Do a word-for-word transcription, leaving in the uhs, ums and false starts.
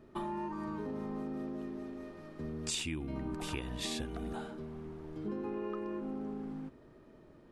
秋天深了。